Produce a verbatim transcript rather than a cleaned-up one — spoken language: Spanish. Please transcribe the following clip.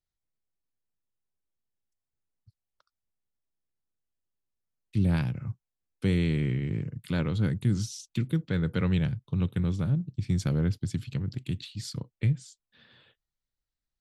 Claro, pero claro, o sea, que es- creo que depende, pero mira, con lo que nos dan y sin saber específicamente qué hechizo es,